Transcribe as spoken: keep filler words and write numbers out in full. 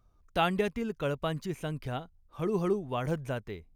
तांड्यातील कळपांची संख्या हळूहळू वाढत जाते.